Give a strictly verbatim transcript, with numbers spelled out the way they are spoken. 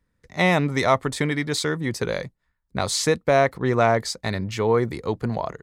and the opportunity to serve you today. Now sit back, relax, and enjoy the open water.